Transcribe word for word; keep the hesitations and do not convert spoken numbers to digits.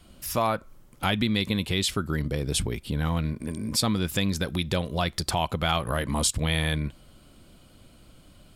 thought I'd be making a case for Green Bay this week, you know, and, and some of the things that we don't like to talk about, right? Must win.